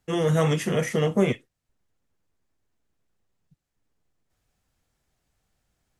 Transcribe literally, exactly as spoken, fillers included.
Não, realmente eu acho que eu não conheço.